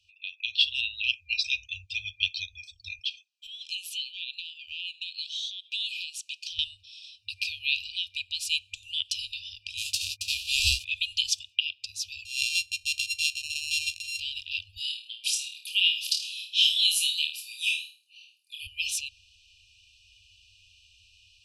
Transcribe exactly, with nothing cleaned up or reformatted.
Actually, like wrestling until it became a full-time job. How is it right now, right, that a hobby has become a career? A lot of people say do not turn your hobby into a career. I mean, that's for art as well. Now the artwork, music, craft, how is it like for you uh, wrestling?